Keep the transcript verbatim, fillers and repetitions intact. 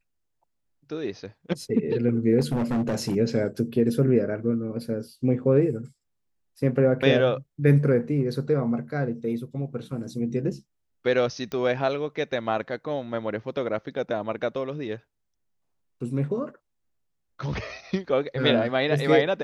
Tú dices. Sí, el olvido es una fantasía, o sea, tú quieres olvidar algo, no, o sea, es muy jodido. Siempre va a quedar Pero, dentro de ti, eso te va a marcar y te hizo como persona, ¿sí me entiendes? pero si tú ves algo que te marca con memoria fotográfica, te va a marcar todos los días. Pues mejor. Como que- como que- O Mira, sea, imagina, es que, imagínate,